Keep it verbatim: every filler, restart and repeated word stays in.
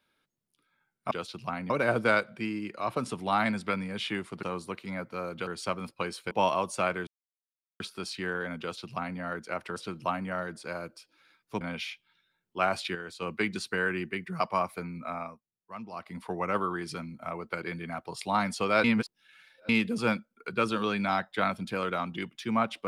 adjusted line. I would add that the offensive line has been the issue for the, I was looking at the seventh place Football Outsiders this year in adjusted line yards after adjusted line yards at finish last year. So a big disparity, big drop off in uh, run blocking for whatever reason uh, with that Indianapolis line. So that team he doesn't it doesn't really knock Jonathan Taylor down too much, but